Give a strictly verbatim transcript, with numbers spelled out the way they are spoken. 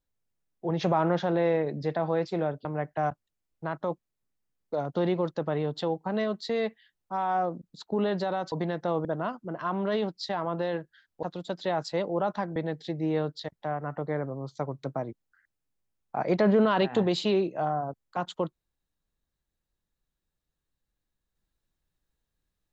উনিশশো বাহান্ন সালে যেটা হয়েছিল আর কি, আমরা একটা নাটক আহ, তৈরি করতে পারি, হচ্ছে ওখানে হচ্ছে আহ স্কুলের যারা অভিনেতা অভিনেতা না মানে আমরাই হচ্ছে আমাদের ছাত্রছাত্রী আছে ওরা থাকবে নেত্রী দিয়ে হচ্ছে একটা নাটকের ব্যবস্থা করতে পারি। আহ, এটার জন্য আরেকটু হ্যাঁ, বেশি আহ কাজ করতে